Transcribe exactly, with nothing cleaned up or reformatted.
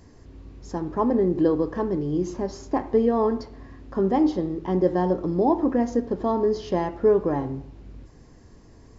Some prominent global companies have stepped beyond convention and developed a more progressive performance share program.